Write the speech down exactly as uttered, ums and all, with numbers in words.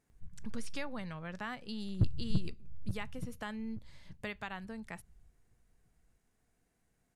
pues qué bueno, ¿verdad? Y, y ya que se están preparando en casa